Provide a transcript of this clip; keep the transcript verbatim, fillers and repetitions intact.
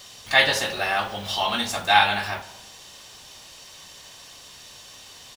ใกล้จะเสร็จแล้วผมขอมาหนึ่งสัปดาห์แล้วนะครับ